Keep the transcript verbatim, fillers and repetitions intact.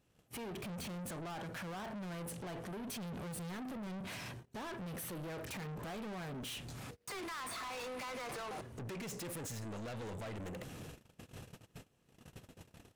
Food contains a lot of carotenoids like lutein or xanthan. That makes the yolk turn bright orange. The biggest difference is in the level of vitamin A.